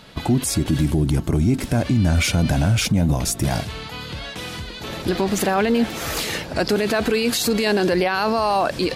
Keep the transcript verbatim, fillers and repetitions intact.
Kuc je tudi vodja projekta in naša današnja gostja. Lepo pozdravljeni. Torej, ta projekt Študija na daljavo